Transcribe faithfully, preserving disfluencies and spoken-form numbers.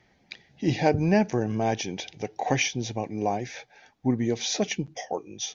He had never imagined that questions about life would be of such importance.